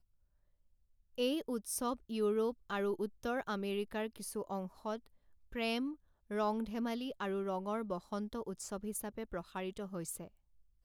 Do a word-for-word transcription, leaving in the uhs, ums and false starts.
এই উৎসৱ ইউৰোপ আৰু উত্তৰ আমেৰিকাৰ কিছু অংশত প্ৰেম, ৰং ধেমালি আৰু ৰঙৰ বসন্ত উৎসৱ হিচাপে প্ৰসাৰিত হৈছে।